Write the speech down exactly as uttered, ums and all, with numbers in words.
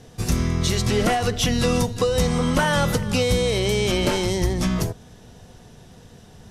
just to have a chalupa in my mouth again.